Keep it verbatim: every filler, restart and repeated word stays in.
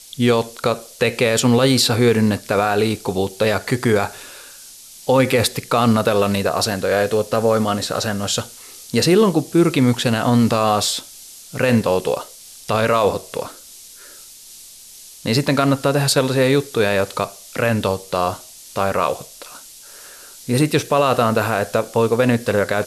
jotka tekee sun lajissa hyödynnettävää liikkuvuutta ja kykyä oikeasti kannatella niitä asentoja ja tuottaa voimaa niissä asennoissa. Ja silloin kun pyrkimyksenä on taas rentoutua tai rauhoittua, niin sitten kannattaa tehdä sellaisia juttuja, jotka rentouttaa tai rauhoittaa. Ja sitten jos palataan tähän, että voiko venyttelyä käyttää